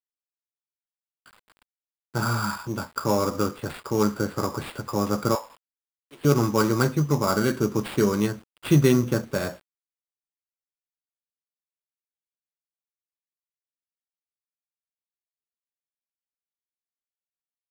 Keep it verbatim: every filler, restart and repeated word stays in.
Ah, d'accordo, ti ascolto e farò questa cosa, però io non voglio mai più provare le tue pozioni. Accidenti a te.